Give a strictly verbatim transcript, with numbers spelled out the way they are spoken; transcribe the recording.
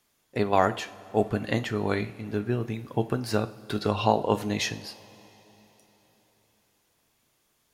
A large, open entryway in the building opens up to the Hall of Nations.